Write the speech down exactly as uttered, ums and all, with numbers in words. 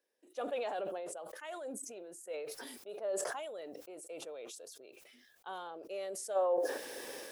jumping ahead of myself, Kylan's team is safe because Kylan is H O H this week. Um, and so